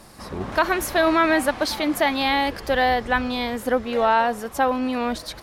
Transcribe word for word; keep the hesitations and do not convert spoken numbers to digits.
Kocham swoją mamę za poświęcenie, które dla mnie zrobiła, za całą miłość,